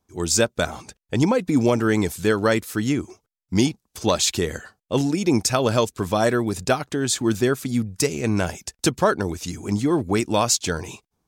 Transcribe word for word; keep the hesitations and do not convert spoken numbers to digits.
or Zepbound, and you might be wondering if they're right for you. Meet PlushCare, a leading telehealth provider with doctors who are there for you day and night to partner with you in your weight loss journey.